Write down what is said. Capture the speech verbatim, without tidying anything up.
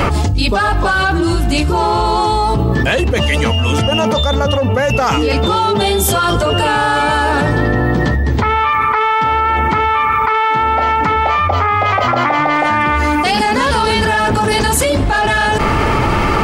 Y papá Blues dijo: ¡Hey, pequeño Blues, ven a tocar la trompeta! Y él comenzó a tocar. El ganado vendrá corriendo sin parar.